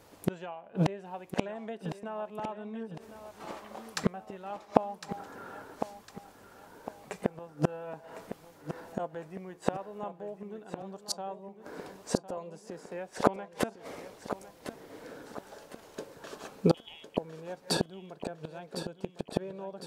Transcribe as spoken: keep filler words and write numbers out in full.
Dus ja, deze had ik een klein beetje sneller laden nu, met die laadpaal. Kijk, en dat is de, ja, bij die moet je het zadel naar boven doen en onder het zadel zit dan de C C S connector. Dat is gecombineerd te doen, maar ik heb dus enkel de type twee nodig.